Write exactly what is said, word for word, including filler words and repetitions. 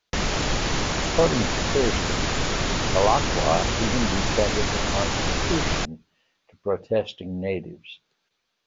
According to Thurston, Kalakaua even defended the Constitution to protesting natives.